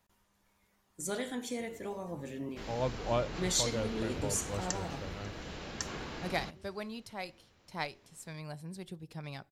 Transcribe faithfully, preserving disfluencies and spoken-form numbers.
Ẓriɣ amek ara fruɣ aɣbel-nni. Maca melmi i d-useqqar ara. Okay, but when you take Tate to swimming lessons, which will be coming up